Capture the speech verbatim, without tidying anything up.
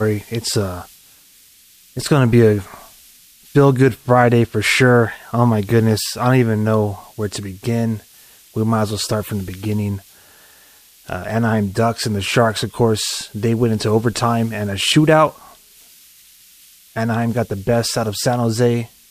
It's uh, it's gonna be a feel good Friday for sure. Oh my goodness, I don't even know where to begin. We might as well start from the beginning. Uh, Anaheim Ducks and the Sharks, of course, they went into overtime and a shootout. Anaheim got the best out of San Jose.